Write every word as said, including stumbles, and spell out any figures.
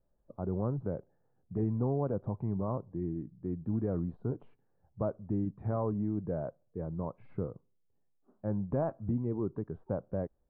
are the ones that they know what they're talking about, they, they do their research, but they tell you that they are not sure. And that being able to take a step back